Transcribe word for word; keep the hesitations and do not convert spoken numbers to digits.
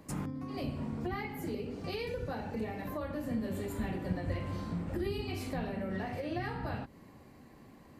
ഫ്ലാക്സിൽ ഏത് പാർട്ടിലാണ് ഫോട്ടോസിന്തസിസ് നടക്കുന്നത്? ഗ്രീനിഷ് കളറുള്ള എല്ലാ പാർട്ടി